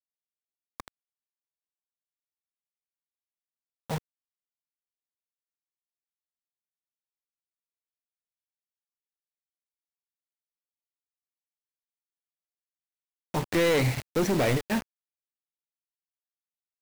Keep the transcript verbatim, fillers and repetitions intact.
Ok, tối thứ bảy nhé.